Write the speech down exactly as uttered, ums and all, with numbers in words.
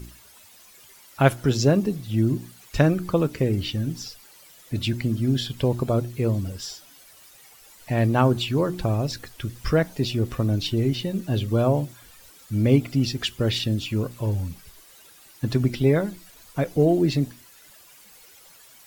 I've presented you ten collocations that you can use to talk about illness. And now it's your task to practice your pronunciation as well, make these expressions your own. And to be clear, I always